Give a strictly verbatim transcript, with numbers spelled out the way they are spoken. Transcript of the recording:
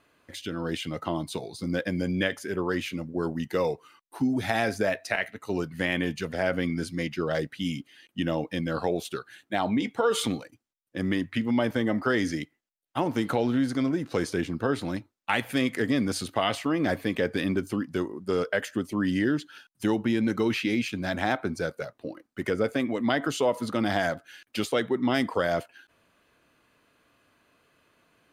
next generation of consoles and the and the next iteration of where we go. Who has that tactical advantage of having this major I P, you know, in their holster? Now, me personally, and me, people might think I'm crazy, I don't think Call of Duty is going to leave PlayStation personally. I think, again, this is posturing. I think at the end of three, the, the extra three years, there will be a negotiation that happens at that point. Because I think what Microsoft is going to have, just like with Minecraft,